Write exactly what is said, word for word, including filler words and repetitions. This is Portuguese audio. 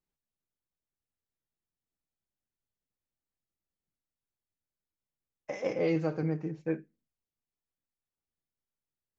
É, é exatamente isso.